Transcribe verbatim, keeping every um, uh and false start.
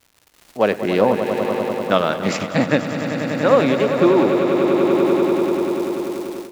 What if we own? No, no. No, you need to.